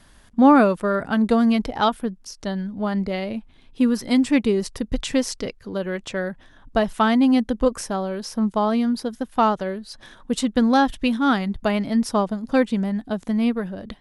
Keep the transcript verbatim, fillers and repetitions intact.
Moreover, on going into Alfredston one day, he was introduced to patristic literature by finding at the booksellers some volumes of the Fathers which had been left behind by an insolvent clergyman of the neighborhood.